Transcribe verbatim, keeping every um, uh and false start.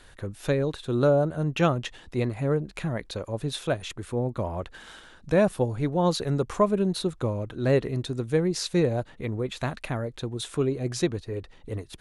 had failed to learn and judge the inherent character of his flesh before God. Therefore he was, in the providence of God, led into the very sphere in which that character was fully exhibited in its